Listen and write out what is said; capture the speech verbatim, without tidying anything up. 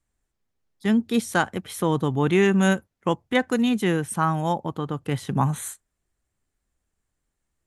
純喫茶エピソードボリュームろっぴゃくにじゅうさんをお届けします。